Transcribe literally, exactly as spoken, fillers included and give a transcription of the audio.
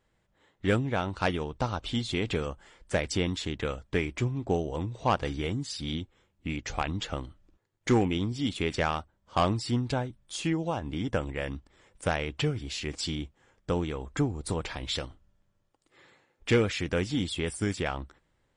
仍然还有大批学者在坚持着对中国文化的研习与传承。著名易学家杭新斋、屈万里等人在这一时期都有著作产生，这使得易学思想